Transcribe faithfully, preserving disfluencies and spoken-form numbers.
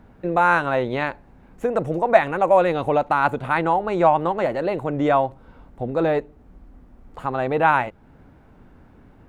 บ้างอะไรอย่างเงี้ยซึ่งแต่ผมก็แบ่งนั้นเราก็เล่นกันคนละตาสุดท้ายน้องไม่ยอมน้องก็อยากจะเล่นคนเดียวผมก็เลยทำอะไรไม่ได้